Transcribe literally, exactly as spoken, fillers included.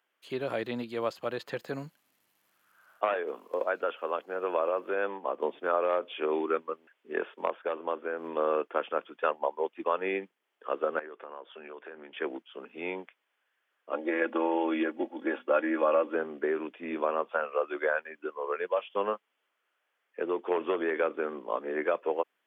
Քիրը հայրենիք եւ ասպարեզ թերթենում։ Այո, այդ աշխատանքները վարած եմ ադոնցնի առաջ, ուրեմն ես մաս կազմած եմ Դաշնակցության մամլոյ դիվանին հազար նույնսուն յոթանասունյոթ մինչև ութսունհինգ, անգետո երկու կես տարի վարած եմ Բեյրութի Վանացան ռադիոգայանի դնորենի պաշտոնը, հետո կորձով եկած եմ Ամերիկա փոխ